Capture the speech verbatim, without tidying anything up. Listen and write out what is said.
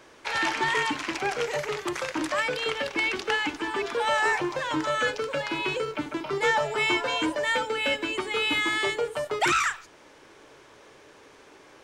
I need a big bag for the car. Come on, please. No whammies, no whammies, and stop!